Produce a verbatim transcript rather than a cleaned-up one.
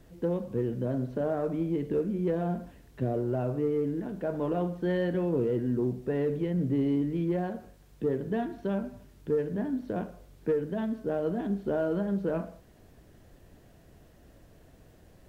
Doppeldanza Vittoria, Calavella, Camolaucero, el Lupe bien delia, per danza, per danza, per danza, danza, danza.